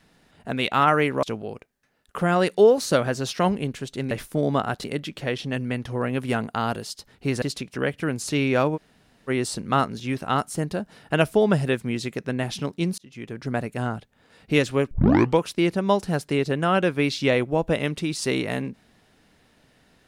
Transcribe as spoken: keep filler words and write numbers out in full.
and the R E Ross Award. Crowley also has a strong interest in the former education and mentoring of young artists. He is artistic director and C E O of Saint Martin's Youth Arts Centre and a former head of music at the National Institute of Dramatic Art. He has worked with Box Theatre, Malthouse Theatre, Nida, V C A, Whopper, M T C and